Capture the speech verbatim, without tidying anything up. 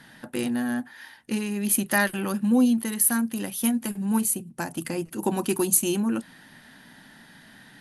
la pena eh, visitarlo, es muy interesante y la gente es muy simpática y tú- como que coincidimos los